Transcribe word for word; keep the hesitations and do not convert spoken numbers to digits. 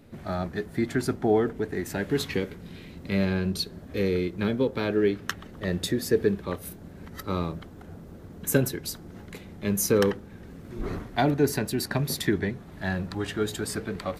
Um, it features a board with a Cypress chip and a nine volt battery and two sip and puff uh, sensors. And so out of those sensors comes tubing, and which goes to a sip and puff